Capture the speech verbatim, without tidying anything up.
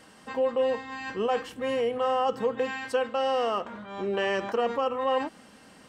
కుడు లక్ష్మీనాథుడిచ్చట నేత్రపర్వం